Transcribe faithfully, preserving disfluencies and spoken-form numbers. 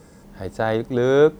หายใจลึก